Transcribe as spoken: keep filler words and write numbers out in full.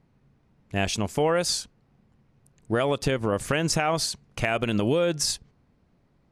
national forests, relative or a friend's house, cabin in the woods,